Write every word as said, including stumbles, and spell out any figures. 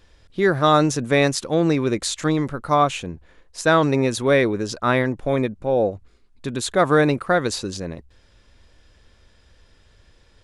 Here Hans advanced only with extreme precaution, sounding his way with his iron-pointed pole to discover any crevices in it.